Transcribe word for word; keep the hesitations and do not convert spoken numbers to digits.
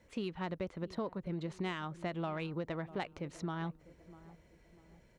"Steve had a bit of a talk with him just now," said Laurie with a reflective smile.